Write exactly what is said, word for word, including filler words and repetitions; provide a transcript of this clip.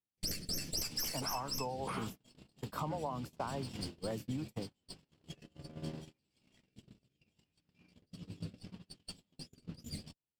And our goal is to come alongside you as you take